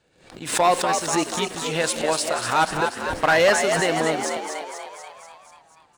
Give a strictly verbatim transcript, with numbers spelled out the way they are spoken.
E faltam essas equipes de resposta rápida para essas demandas.